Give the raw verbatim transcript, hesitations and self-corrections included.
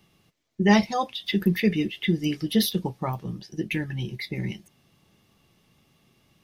That helped to contribute to the logistical problems that Germany experienced.